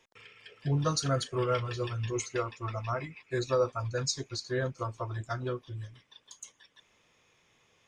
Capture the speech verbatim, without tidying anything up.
Un dels grans problemes de la indústria del programari és la dependència que es crea entre el fabricant i el client.